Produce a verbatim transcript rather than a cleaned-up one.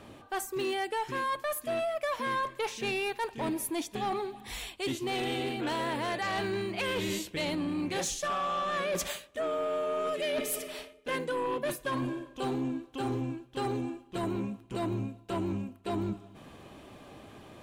Was mir gehört, was dir gehört, wir scheren uns nicht drum. Ich nehme, denn ich bin gescheit. Du gibst, denn du bist dumm, dumm, dumm, dumm, dumm, dumm, dumm, dumm, dumm.